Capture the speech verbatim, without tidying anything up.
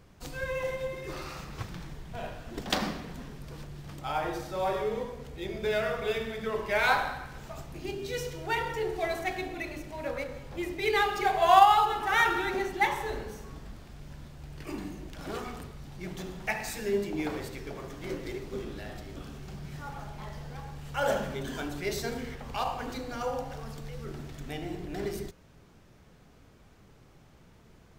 I saw you in there playing with your cat. He just went in for a second putting his phone away. He's been out here all the time doing his lessons. You've done excellent in your history paper today, very good in Latin. How about algebra? I'll have to make a confession. Up until now, I was able to manage